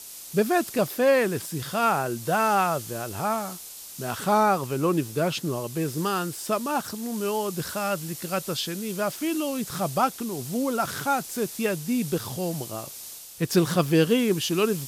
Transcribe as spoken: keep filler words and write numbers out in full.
בבית קפה לשיחה על דה ועל ה. מאחר ולא נפגשנו הרבה זמן, שמחנו מאוד אחד לקראת השני, ואפילו התחבקנו, והוא לחץ את ידי בחום רב. אצל חברים שלא נפגשנו,